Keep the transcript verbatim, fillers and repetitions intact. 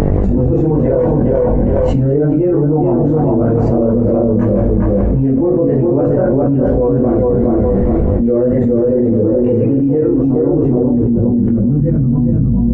Nosotros hemos llegado, si no llegan dinero, no vamos a pasar ni el cuerpo técnico va a estar igual, ni los jugadores van a estar. Y ahora es que sé que el dinero, el dinero, pues, no